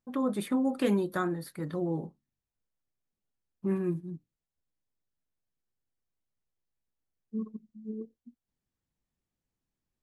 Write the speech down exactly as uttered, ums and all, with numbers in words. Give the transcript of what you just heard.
当時兵庫県にいたんですけど、うん。うん